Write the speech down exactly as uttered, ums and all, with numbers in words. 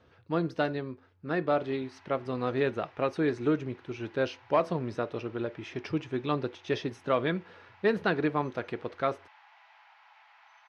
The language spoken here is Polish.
Moim zdaniem najbardziej sprawdzona wiedza. Pracuję z ludźmi, którzy też płacą mi za to, żeby lepiej się czuć, wyglądać i cieszyć zdrowiem, więc nagrywam takie podcasty.